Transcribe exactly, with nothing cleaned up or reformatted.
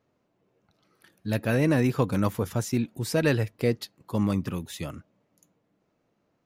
La cadena dijo que no fue fácil usar el sketch como introducción.